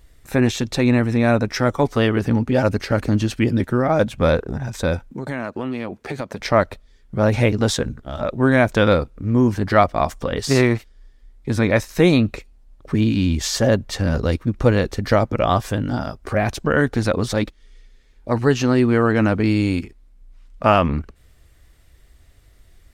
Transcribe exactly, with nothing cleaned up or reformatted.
finished it, taking everything out of the truck. Hopefully everything will be out of the truck and just be in the garage, but I have to, we're going to, when we pick up the truck, we're like, hey, listen, uh, we're going to have to move the drop-off place. Because, yeah. like, I think we said to, like, we put it to drop it off in uh, Prattsburg, because that was, like, originally we were going to be, um,